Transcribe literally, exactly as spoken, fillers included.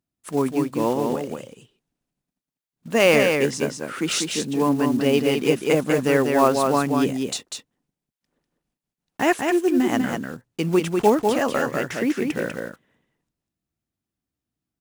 for you go away. There is a Christian woman, David, if ever there was one yet. After the manner in which poor Keller had treated her,